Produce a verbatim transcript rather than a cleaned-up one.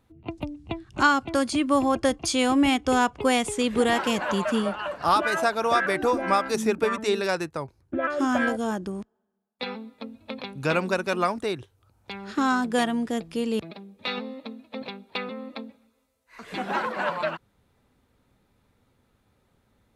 आप तो जी बहुत अच्छे हो, मैं तो आपको ऐसे ही बुरा कहती थी। आप ऐसा करो, आप बैठो, मैं आपके सिर पे भी तेल लगा देता हूँ। हाँ लगा दो। गरम कर कर लाऊं तेल? हाँ गरम करके ले।